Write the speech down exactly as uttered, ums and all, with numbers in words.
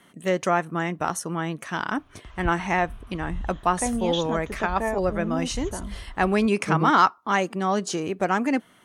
the drive of my own bus or my own car, and I have, you know, a bus full or a car full of emotions, and when you come mm-hmm. up, I acknowledge you, but I'm going to